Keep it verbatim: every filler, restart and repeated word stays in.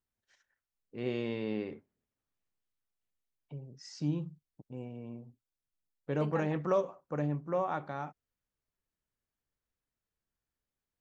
Eh, eh, sí, eh, Te pero por encanta. ejemplo, por ejemplo, acá